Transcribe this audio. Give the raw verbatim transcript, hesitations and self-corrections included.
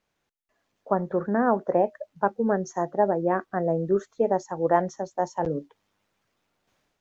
Quan tornà a Utrecht va començar a treballar en la indústria d'assegurances de salut.